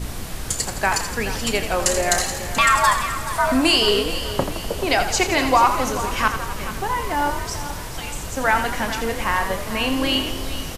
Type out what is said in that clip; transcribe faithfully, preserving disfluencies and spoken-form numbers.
I've got preheated over there. Now look, me, you know, chicken and waffles is a cow, but I know there's places around the country that have it, namely